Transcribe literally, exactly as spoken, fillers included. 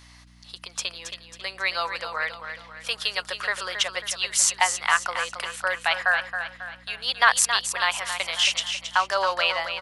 he continued, lingering over the word, thinking of the privilege of its use as an accolade conferred by her. You need not speak when I have finished. I'll go away then.